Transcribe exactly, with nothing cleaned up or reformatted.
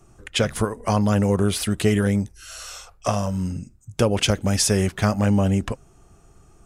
check for online orders through catering, um, double check my safe, count my money, put